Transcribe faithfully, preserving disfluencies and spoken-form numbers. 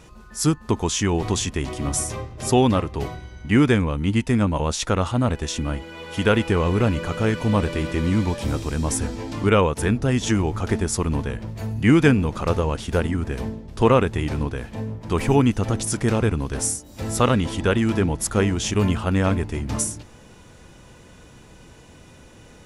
すっと腰を落としていきます。そうなると龍電は右手が回しから離れてしまい、左手は裏に抱え込まれていて身動きが取れません。裏は全体重をかけて反るので、龍電の体は左腕取られているので土俵に叩きつけられるのです。さらに左腕も使い後ろに跳ね上げています。